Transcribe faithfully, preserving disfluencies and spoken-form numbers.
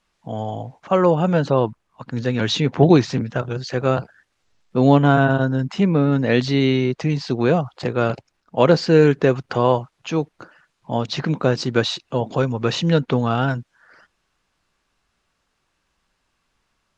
어, 팔로우하면서 굉장히 열심히 보고 있습니다. 그래서 제가 응원하는 팀은 엘지 트윈스고요. 제가 어렸을 때부터 쭉 어, 지금까지 몇 시, 어, 거의 뭐 몇십 년 동안